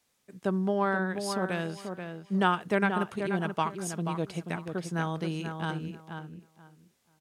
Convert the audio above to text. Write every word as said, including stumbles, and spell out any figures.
the more, the more sort of, sort of not, they're not, not going to put you in a box when you, in a when you go take that personality, personality um, um,